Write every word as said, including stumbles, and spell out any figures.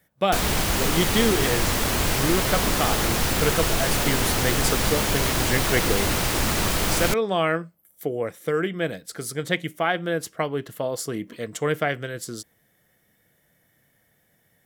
But what you do is brew a cup of coffee, put a couple ice cubes, make it so things you can drink quickly. Set an alarm for thirty minutes, because it's going to take you five minutes probably to fall asleep, and twenty-five minutes is